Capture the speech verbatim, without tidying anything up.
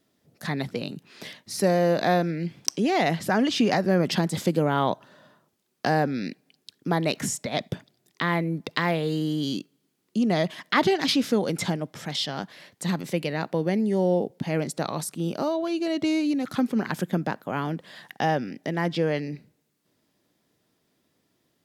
kind of thing. So, um, yeah, so I'm literally at the moment trying to figure out um, my next step. And I, you know, I don't actually feel internal pressure to have it figured out. But when your parents start asking you, oh, what are you going to do? You know, come from an African background, um, a Nigerian